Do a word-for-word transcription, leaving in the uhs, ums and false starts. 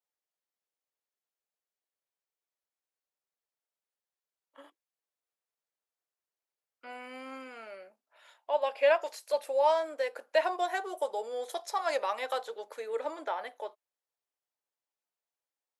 음. 아 나 계란국 진짜 좋아하는데 그때 한 번 해 보고 너무 처참하게 망해 가지고 그 이후로 한 번도 안 했거